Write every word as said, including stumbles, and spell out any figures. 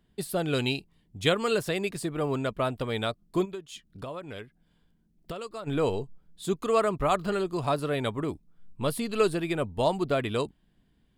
ఆఫ్ఘనిస్తాన్లోని జర్మన్ల సైనిక శిబిరం ఉన్న ప్రాంతమైన కుందుజ్ గవర్నర్ తలోకాన్లో శుక్రవారం ప్రార్థనలకు హాజరైనప్పుడు మసీదులో జరిగిన బాంబు దాడిలో